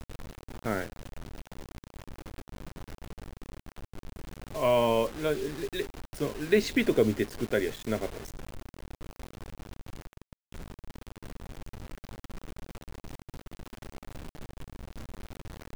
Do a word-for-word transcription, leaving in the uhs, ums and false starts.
はい。ああ、なレ、レそのレシピとか見て作ったりはしなかったんですか？